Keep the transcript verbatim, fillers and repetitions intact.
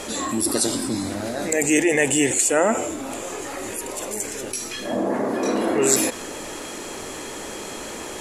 Музыка чакырмын. Нагири, нагирикчи, а?